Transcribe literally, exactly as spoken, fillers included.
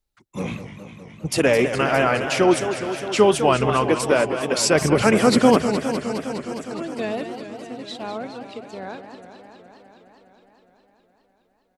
today, and I, I chose chose one, and I'll get to that in a second. But honey, how's it going? It's going good. Took a shower, my kids are up.